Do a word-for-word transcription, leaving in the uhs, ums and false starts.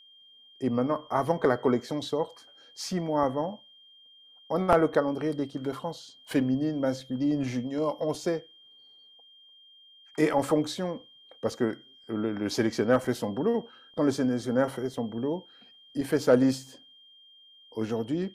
Et maintenant, avant que la collection sorte, six mois avant, on a le calendrier de l'équipe de France. Féminine, masculine, junior, on sait. Et en fonction, parce que le, le sélectionneur fait son boulot, quand le sélectionneur fait son boulot, il fait sa liste. Aujourd'hui,